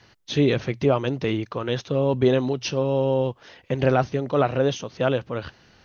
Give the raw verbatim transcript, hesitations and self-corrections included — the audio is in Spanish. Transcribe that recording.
Sí, efectivamente, y con esto viene mucho en relación con las redes sociales, por ejemplo.